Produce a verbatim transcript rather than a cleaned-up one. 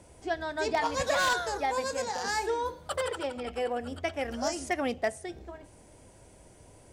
Yo no, no, sí, ya, mira, ya, ya me siento súper bien. Mira qué bonita, qué hermosa, ay, qué bonita soy, qué bonita.